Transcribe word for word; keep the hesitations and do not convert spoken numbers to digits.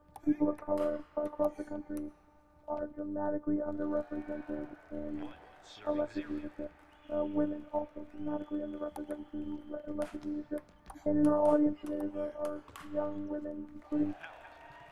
People of color across the country are dramatically underrepresented in elected leadership. Uh, women also dramatically underrepresented in elected leadership. And in our audience today are, are young women, including